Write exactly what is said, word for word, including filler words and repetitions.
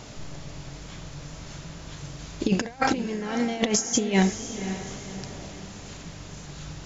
Игра «Криминальная Россия».